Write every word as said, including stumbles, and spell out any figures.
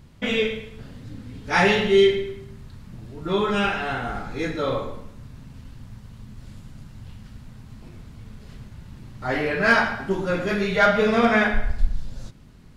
Kahiji wuduna nah, itu. Ayeuna tukerkeun dijab jeung naonna?